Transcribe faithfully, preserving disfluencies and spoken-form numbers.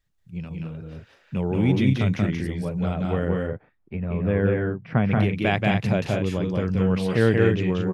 you know, you know the, the Norwegian, Norwegian countries, countries and whatnot, whatnot where, where you know, you know they're, they're trying to get, get back, back in touch, touch with like their, their Norse heritage, heritage where,